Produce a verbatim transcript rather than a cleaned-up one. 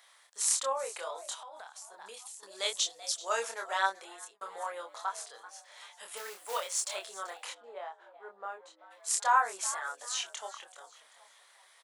The story girl told us the myths and legends woven around these immemorial clusters, her very voice taking on a clear, remote, starry sound as she talked of them.